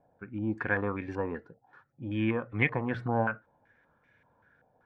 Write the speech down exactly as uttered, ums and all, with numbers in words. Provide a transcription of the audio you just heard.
и королевы Елизаветы. И мне, конечно,